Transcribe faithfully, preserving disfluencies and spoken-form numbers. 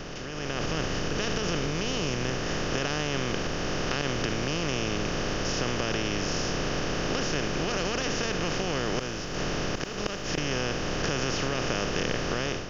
It's really not fun. But that doesn't mean that I am I am demeaning somebody's... Listen, what, what I said before was good luck to you because it's rough out there, right?